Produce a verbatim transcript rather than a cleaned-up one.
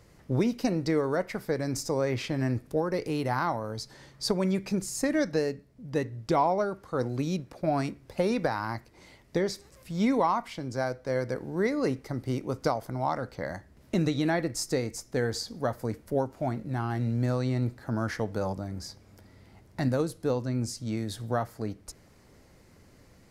We can do a retrofit installation in four to eight hours. So when you consider the, the dollar per lead point payback, there's few options out there that really compete with Dolphin Water Care. In the United States, there's roughly four point nine million commercial buildings, and those buildings use roughly